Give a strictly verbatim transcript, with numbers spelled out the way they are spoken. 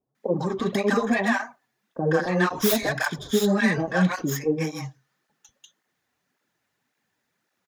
Ordutik aurrera, kale nagusiak hartu zuen garrantzi gehien.